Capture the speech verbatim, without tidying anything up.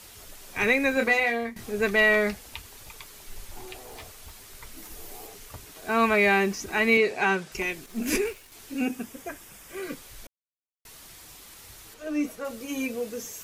I think there's a bear. There's a bear. Oh my god. I need... Um, okay. I need to be able to...